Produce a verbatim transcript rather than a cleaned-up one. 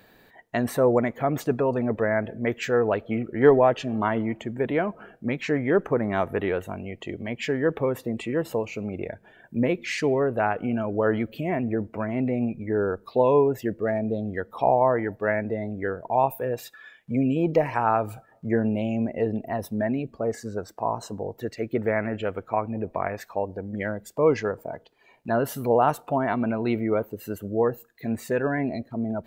And so when it comes to building a brand, make sure, like you, you're watching my YouTube video, make sure you're putting out videos on YouTube. Make sure you're posting to your social media. Make sure that, you know, where you can, you're branding your clothes, you're branding your car, you're branding your office. You need to have your name in as many places as possible to take advantage of a cognitive bias called the mere exposure effect. Now, this is the last point I'm going to leave you with. This is worth considering and coming up